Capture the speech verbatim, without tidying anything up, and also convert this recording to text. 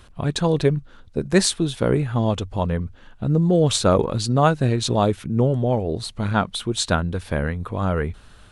I told him that this was very hard upon him, and the more so as neither his life nor morals perhaps would stand a fair inquiry.